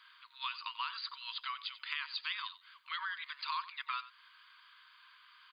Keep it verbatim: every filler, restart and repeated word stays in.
was a lot of schools go to pass-fail. We weren't even talking about